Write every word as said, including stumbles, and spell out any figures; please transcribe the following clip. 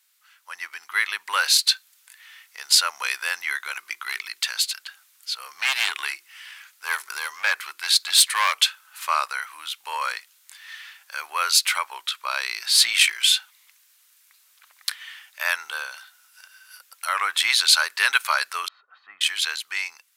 When you've been greatly blessed in some way, then you're going to be greatly tested. So immediately they're, they're met with this distraught father whose boy uh, was troubled by seizures. And uh, our Lord Jesus identified those seizures as being